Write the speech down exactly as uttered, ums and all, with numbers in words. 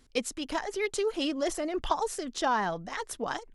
It's because you're too heedless and impulsive, child. That's what.